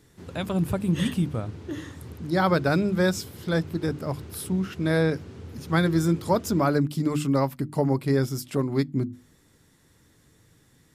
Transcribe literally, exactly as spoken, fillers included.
Einfach ein fucking Beekeeper. Ja, aber dann wäre es vielleicht wieder auch zu schnell. Ich meine, wir sind trotzdem alle im Kino schon darauf gekommen, okay, es ist John Wick mit